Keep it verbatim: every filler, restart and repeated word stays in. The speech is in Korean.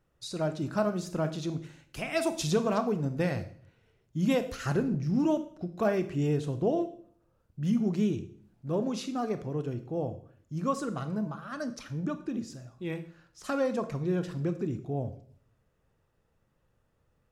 랄지 이코노미스트랄지 지금 계속 지적을 하고 있는데 이게 다른 유럽 국가에 비해서도 미국이 너무 심하게 벌어져 있고 이것을 막는 많은 장벽들이 있어요. 예. 사회적, 경제적 장벽들이 있고